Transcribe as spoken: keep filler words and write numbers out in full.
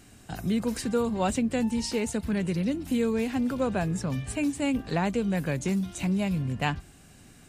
미국 수도 워싱턴 디씨에서 보내드리는 비오에이 한국어 방송 생생 라디오 매거진 장량입니다.